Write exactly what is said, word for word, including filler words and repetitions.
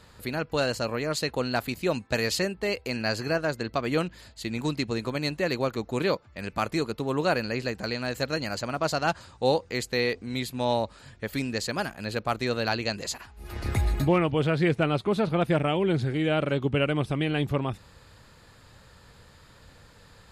al final pueda desarrollarse con la afición presente en las gradas del pabellón sin ningún tipo de inconveniente, al igual que ocurrió en el partido que tuvo lugar en la isla italiana de Cerdeña la semana pasada o este mismo fin de semana en ese partido de la Liga Endesa. Bueno, pues así están las cosas. Gracias, Raúl. Enseguida recuperaremos también la información.